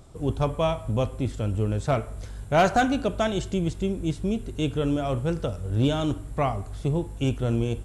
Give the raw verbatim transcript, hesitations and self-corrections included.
उथप्पा बत्तीस रन जोड़ने छल। राजस्थान के कप्तान स्टीव स्मिथ एक रन में आउट भेल त रियान पराग सेहो एक रन में